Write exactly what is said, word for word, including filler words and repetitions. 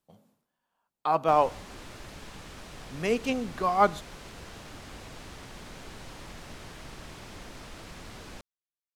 about making God's